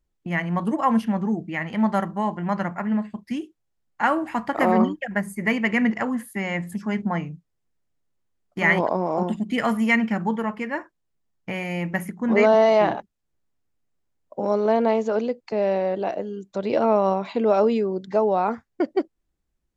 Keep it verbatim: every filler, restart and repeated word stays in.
يعني مضروب او مش مضروب، يعني اما ضرباه بالمضرب قبل ما تحطيه، او حطاه اه. كفانيليا بس ده يبقى جامد قوي في في شويه ميه اه. يعني، اه. او اه. تحطيه قصدي يعني كبودره كده، آه، بس يكون دايب شوية. والله والله انا عايزه اقولك، آه، لا الطريقه حلوه قوي وتجوع.